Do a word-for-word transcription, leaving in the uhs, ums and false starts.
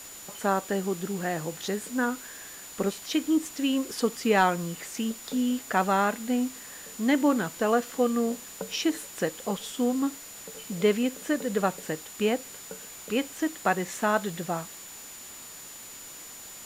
dvacátého druhého března prostřednictvím sociálních sítí, kavárny nebo na telefonu šest set osm devět set dvacet pět pět set padesát dva.